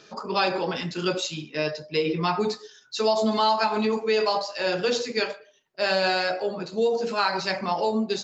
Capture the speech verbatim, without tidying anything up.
gebruiken om een interruptie uh, te plegen. Maar goed, zoals normaal gaan we nu ook weer wat uh, rustiger uh, om het woord te vragen, zeg maar, om. Dus